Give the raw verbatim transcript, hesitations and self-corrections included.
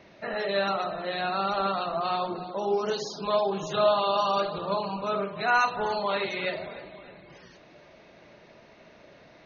ورسموا وزودهم برقاب ومية